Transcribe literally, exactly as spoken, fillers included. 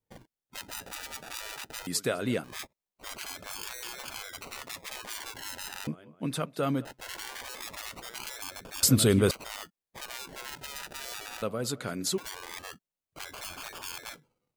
ist der Allianz. Und habe damit zu investieren. Keinen Zug.